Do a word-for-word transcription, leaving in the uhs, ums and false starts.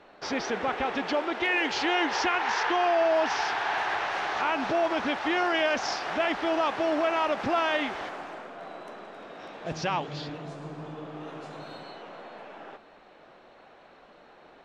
System back out to John McGinn, who shoots and scores! And Bournemouth are furious. They feel that ball went out of play. It's out.